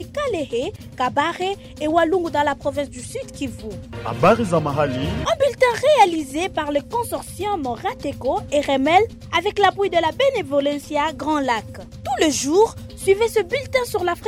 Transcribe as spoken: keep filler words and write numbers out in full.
Kalehe, Kabare et Walungu dans la province du Sud Kivu. Habari za mahali. Un bulletin réalisé par le consortium Rateco et Remel avec l'appui de la Bénévolencia Grand Lac. Tous les jours, suivez ce bulletin sur la fréquence